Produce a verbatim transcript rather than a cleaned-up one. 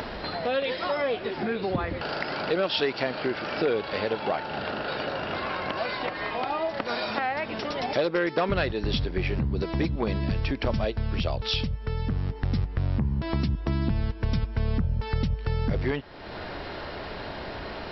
thirty-three. Just move away. M L C came through for third ahead of Brighton. Haileybury dominated this division with a big win and two top eight results. Hope you enjoyed.